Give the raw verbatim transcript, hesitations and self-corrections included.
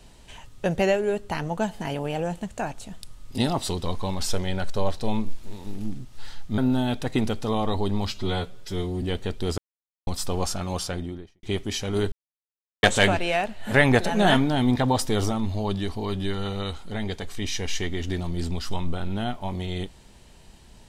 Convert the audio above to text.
Ön például őt támogatná, jó jelöltnek tartja? Én abszolút alkalmas személynek tartom. Menne tekintettel arra, hogy most lett ugye kétezer-nyolc tavaszán országgyűlési képviselő. Rengeteg, karrier? Rengeteg, nem, nem, inkább azt érzem, hogy, hogy uh, rengeteg frissesség és dinamizmus van benne, ami